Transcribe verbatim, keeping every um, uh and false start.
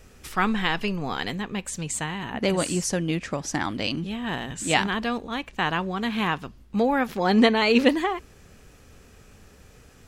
from having one, and that makes me sad. They want you so neutral sounding. Yes. Yeah. And I don't like that. I want to have more of one than I even have.